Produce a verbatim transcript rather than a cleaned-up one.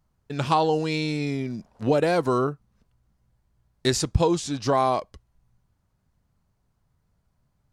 and Halloween whatever is supposed to drop